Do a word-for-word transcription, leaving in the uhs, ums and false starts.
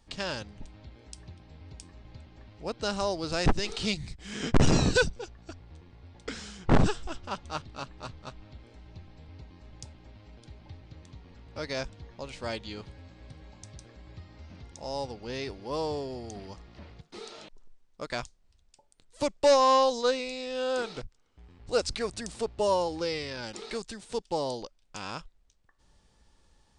can. What the hell was I thinking? Okay, I'll just ride you. All the way. Whoa. Okay. Football land! Let's go through football land! Go through football. Ah.